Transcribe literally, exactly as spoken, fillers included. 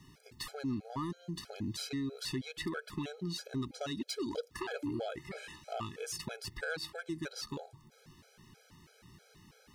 twin one and twin two, so you two are twins, and the play you two look kind of alike. Uh, is twins Paris where you go to school?